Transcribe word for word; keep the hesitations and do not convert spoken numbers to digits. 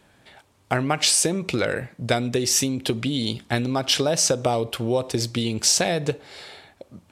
are much simpler than they seem to be and much less about what is being said,